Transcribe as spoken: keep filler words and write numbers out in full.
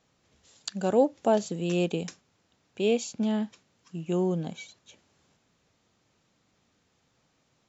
группа звери песня юность